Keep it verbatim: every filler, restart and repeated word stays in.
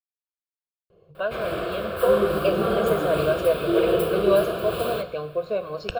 paso del tiempo es necesario hacerlo. Por ejemplo, yo hace poco me metí a un curso de música